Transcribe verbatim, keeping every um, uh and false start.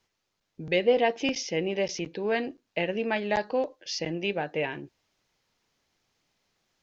Bederatzi senide zituen erdi mailako sendi batean.